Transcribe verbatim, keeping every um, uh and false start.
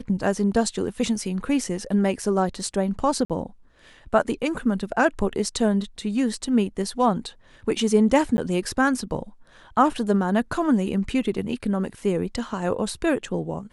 as industrial efficiency increases and makes a lighter strain possible. But the increment of output is turned to use to meet this want, which is indefinitely expansible, after the manner commonly imputed in economic theory to higher or spiritual want.